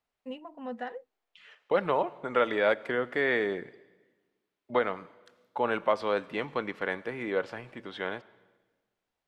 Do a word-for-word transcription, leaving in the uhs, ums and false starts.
Mismo como tal. Pues no, en realidad creo que, bueno, con el paso del tiempo en diferentes y diversas instituciones